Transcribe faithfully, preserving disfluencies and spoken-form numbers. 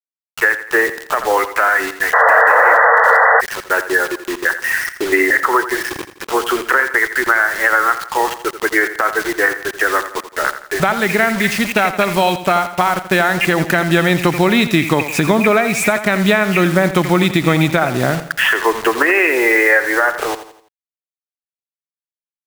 chieste stavolta in i sondaggi della Repubblica. Quindi è come se fosse un trend che prima era nascosto e poi è diventato evidente e ci ha rafforzato. Dalle grandi città talvolta parte anche un cambiamento politico. Secondo lei sta cambiando il vento politico in Italia? Secondo me è arrivato